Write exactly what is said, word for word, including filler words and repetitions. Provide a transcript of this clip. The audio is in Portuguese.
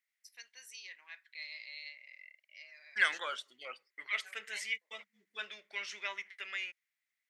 de fantasia, não é? Porque é... é, é não, gosto, gosto. Eu gosto é de fantasia quando, quando conjuga ali também